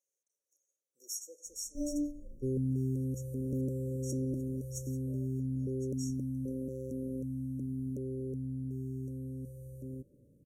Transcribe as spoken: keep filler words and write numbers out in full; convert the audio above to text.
The structure seems to be